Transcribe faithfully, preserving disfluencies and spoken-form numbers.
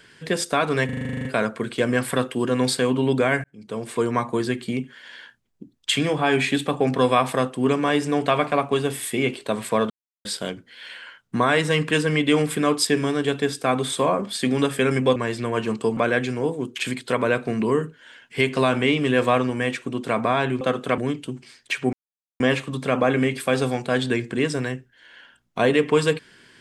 testado, né, cara? Porque a minha fratura não saiu do lugar. Então foi uma coisa que tinha o raio-x pra comprovar a fratura, mas não tava aquela coisa feia que tava fora do lugar, sabe? Mas a empresa me deu um final de semana de atestado só. Segunda-feira me botou, mas não adiantou trabalhar de novo. Tive que trabalhar com dor. Reclamei, me levaram no médico do trabalho. Botaram tra- muito. Tipo, o médico do trabalho meio que faz a vontade da empresa, né? Aí depois